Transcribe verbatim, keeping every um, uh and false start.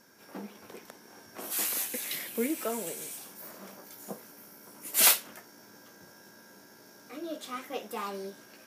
Where are you going? I'm your chocolate daddy.